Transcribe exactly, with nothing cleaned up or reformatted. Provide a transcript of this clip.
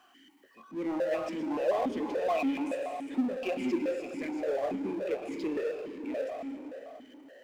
Interactive laws or techniques. Who gets to be successful? Who gets to